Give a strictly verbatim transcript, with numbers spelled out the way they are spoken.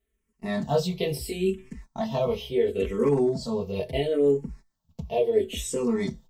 And as you can see, I have here the rule. So the annual average salary